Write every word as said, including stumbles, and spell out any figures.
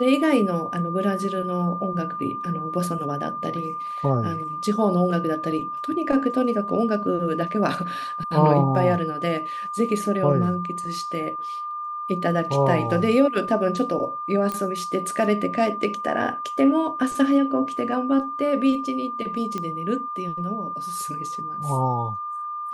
それ以外の、あのブラジルの音楽、あのボサノバだったり、はい。あの地方の音楽だったり、とにかくとにかく音楽だけはああのいっぱいあるのあ、で、ぜひそれをはい。満喫していただあきたいと。で、あ、夜多分ちょっと夜遊びして疲れて帰ってきたら、来ても朝早く起きて頑張ってビーチに行ってビーチで寝るっていうのをおすすめします。ああ。